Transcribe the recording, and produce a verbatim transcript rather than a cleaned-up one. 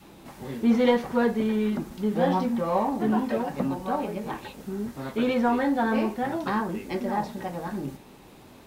Ils élèvent quoi, des, des vaches, des moutons, des moutons, des moutons et des vaches. Mmh. Et ils les emmènent dans la montagne? Ah oui, maintenant, c'est à la